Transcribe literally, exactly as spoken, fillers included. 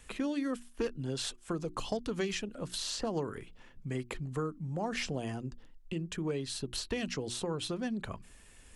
Peculiar fitness for the cultivation of celery may convert marshland into a substantial source of income.